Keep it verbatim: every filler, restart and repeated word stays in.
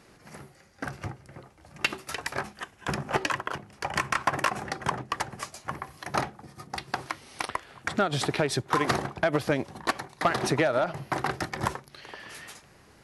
It's not just a case of putting everything back together.